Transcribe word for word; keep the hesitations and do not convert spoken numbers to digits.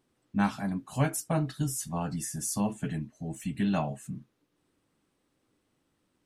Nach einem Kreuzbandriss war die Saison für den Profi gelaufen.